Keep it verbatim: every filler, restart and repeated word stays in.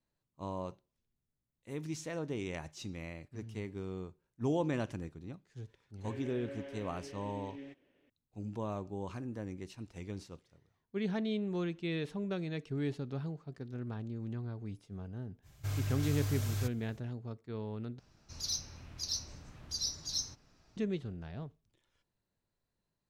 어 에브리 세터데이의 아침에 그렇게 음. 그 로어 맨하탄에 있거든요. 그렇군요. 거기를 그렇게 와서 공부하고 한다는 게 참 대견스럽더라고요. 우리 한인 뭐 이렇게 성당이나 교회에서도 한국 학교들을 많이 운영하고 있지만은 이 경쟁협회 부설 맨하탄 한국 학교는 점이 좋나요?